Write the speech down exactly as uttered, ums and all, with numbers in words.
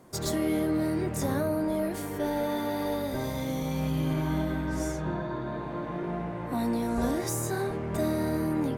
Streaming down your face when you lose something you